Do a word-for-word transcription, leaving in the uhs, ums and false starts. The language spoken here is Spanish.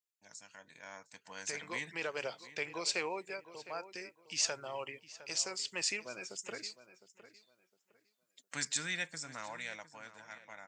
esa realidad te puede Tengo, servir. mira, mira, tengo cebolla, tomate y zanahoria. ¿Esas me sirven, esas tres? Pues yo diría que zanahoria la puedes dejar para